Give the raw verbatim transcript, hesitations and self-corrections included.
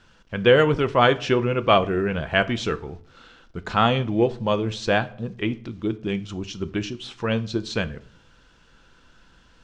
And there, with her five children about her in a happy circle, the kind wolf-mother sat and ate the good things which the bishop's friends had sent him.